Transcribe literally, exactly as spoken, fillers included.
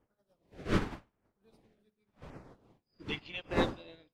देखिए मैं